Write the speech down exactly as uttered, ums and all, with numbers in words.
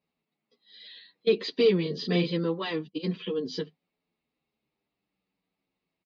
The experience made him aware of the influence of